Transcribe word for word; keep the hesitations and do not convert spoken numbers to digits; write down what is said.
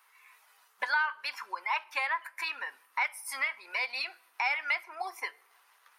Bla ṛebbi-twen akka ara teqqimem, ad tettnadim alim arma temmutem.